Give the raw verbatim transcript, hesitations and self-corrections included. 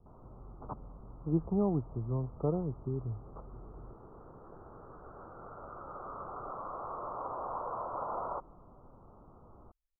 Вишневый сезон, вторая серия.